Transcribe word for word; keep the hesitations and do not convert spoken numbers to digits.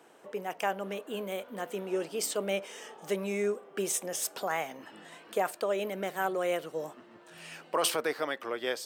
Να κάνουμε είναι να δημιουργήσουμε the new business plan. Και αυτό είναι μεγάλο έργο. Πρόσφατα είχαμε εκλογές